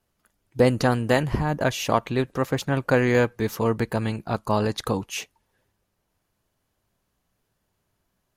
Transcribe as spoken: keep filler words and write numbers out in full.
Benton then had a short-lived professional career before becoming a college coach.